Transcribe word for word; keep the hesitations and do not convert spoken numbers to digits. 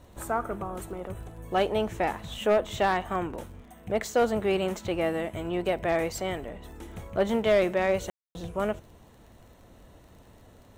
Soccer ball is made of? Lightning fast, short, shy, humble. Mix those ingredients together and you get Barry Sanders. Legendary Barry Sanders is one of